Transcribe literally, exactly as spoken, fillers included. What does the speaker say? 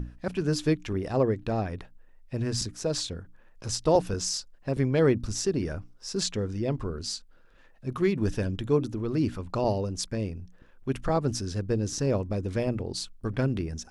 After this victory Alaric died, and his successor, Astolphus, having married Placidia, sister of the emperors, agreed with them to go to the relief of Gaul and Spain, which provinces had been assailed by the Vandals, Burgundians,